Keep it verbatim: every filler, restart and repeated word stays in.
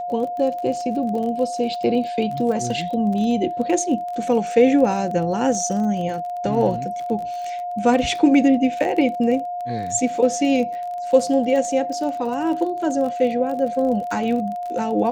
quanto deve ter sido bom vocês terem feito Foi. essas comidas. Porque assim, tu falou feijoada, lasanha, torta, uhum. tipo, várias comidas diferentes, né? É. Se fosse, se fosse num dia assim, a pessoa fala, ah, vamos fazer uma feijoada, vamos. Aí o, a, o